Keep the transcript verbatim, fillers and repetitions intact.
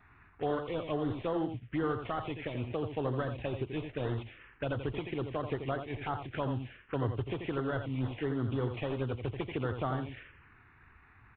Or are we so bureaucratic and so full of red tape at this stage that a particular project like this has to come from a particular revenue stream and be okayed at a particular time?